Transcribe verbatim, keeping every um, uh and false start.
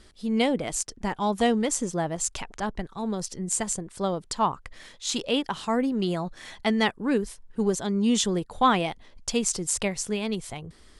He noticed that although Missus Levis kept up an almost incessant flow of talk, she ate a hearty meal, and that Ruth, who was unusually quiet, tasted scarcely anything.